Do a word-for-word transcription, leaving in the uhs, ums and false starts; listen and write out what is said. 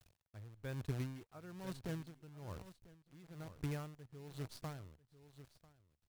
I have been to the uttermost ends of the north, even up beyond the hills of silence.